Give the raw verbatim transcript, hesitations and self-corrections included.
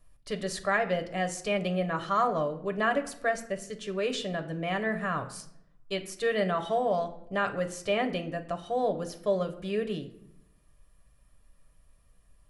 To describe it as standing in a hollow would not express the situation of the manor house. It stood in a hole, notwithstanding that the hole was full of beauty.